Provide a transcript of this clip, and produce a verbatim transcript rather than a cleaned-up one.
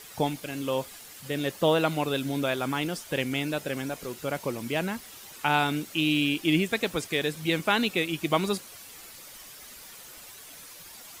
cómprenlo, denle todo el amor del mundo a El Amainos, tremenda, tremenda productora colombiana. Um, y, y dijiste que pues que eres bien fan y que, y que vamos a